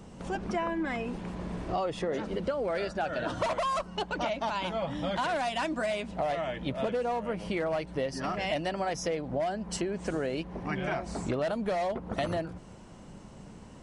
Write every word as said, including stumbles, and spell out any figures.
Flip down my... Oh, sure. Don't worry, it's not going to... Okay, fine. Oh, okay. All right, I'm brave. All right, All right you put right. it over here like this, yeah. okay. and then when I say one, two, three, like yeah. this. You let them go, and then